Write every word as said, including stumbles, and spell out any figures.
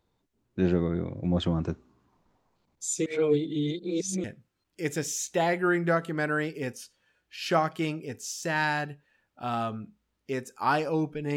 Déjà vu, au moins sur un tête. So he, he, it's a staggering documentary. It's shocking. It's sad. Um, it's eye-opening.